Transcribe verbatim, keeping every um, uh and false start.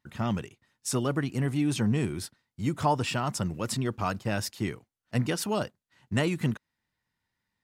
comedy, celebrity interviews, or news, you call the shots on what's in your podcast queue. And guess what? Now you can